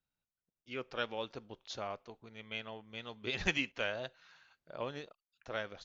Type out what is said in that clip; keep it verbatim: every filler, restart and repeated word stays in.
Io tre volte bocciato, quindi meno, meno bene di te. Eh, Ogni, tre,